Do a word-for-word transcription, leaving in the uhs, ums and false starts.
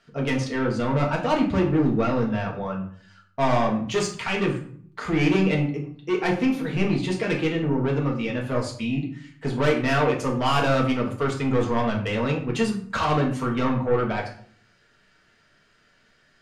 against Arizona. I thought he played really well in that one. Um, just kind of creating, and it, it, I think for him, he's just got to get into a rhythm of the N F L speed, because right now it's a lot of, you know, the first thing goes wrong, I'm bailing, which is common for young quarterbacks.